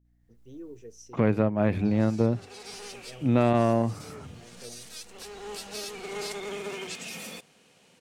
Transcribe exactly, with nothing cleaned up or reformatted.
viu já esse coisa mais linda. Não.